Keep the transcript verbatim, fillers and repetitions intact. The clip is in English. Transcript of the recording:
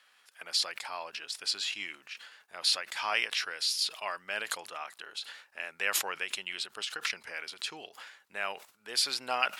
and a psychologist. This is huge. Now, psychiatrists are medical doctors, and therefore they can use a prescription pad as a tool. Now, this is not